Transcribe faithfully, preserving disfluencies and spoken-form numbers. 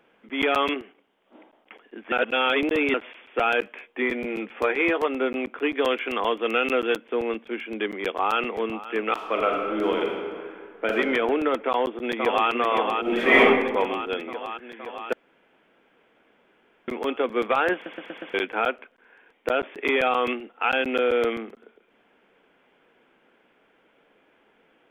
Wir sind eigentlich seit den verheerenden kriegerischen Auseinandersetzungen zwischen dem Iran und dem Nachbarland Syrien, bei dem ja Hunderttausende Iraner umgekommen sind, unter Beweis gestellt hat, dass er eine